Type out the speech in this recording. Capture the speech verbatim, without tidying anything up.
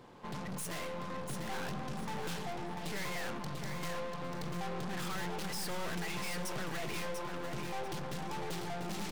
and say, say hi, here I am, here I am, my heart, my soul, and my hands are ready, are ready.